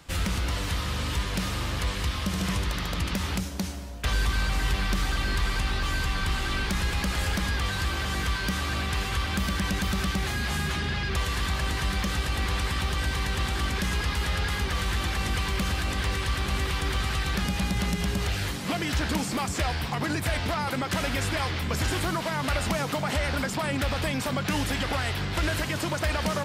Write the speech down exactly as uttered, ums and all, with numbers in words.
Myself, I really take pride in my cunning and stealth. But since you turn around, might as well go ahead and explain all the things I'ma do to your brain. Finna take you to a state of order.